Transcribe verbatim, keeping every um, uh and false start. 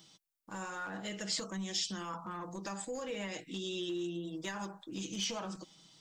Это все, конечно, бутафория. И я вот еще раз